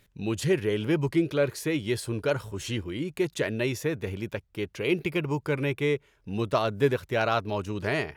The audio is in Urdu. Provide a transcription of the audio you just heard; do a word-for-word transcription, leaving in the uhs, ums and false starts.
مجھے ریلوے بکنگ کلرک سے یہ سن کر خوشی ہوئی کہ چنئی سے دہلی تک کے ٹرین ٹکٹ بک کرنے کے متعدد اختیارات موجود ہیں۔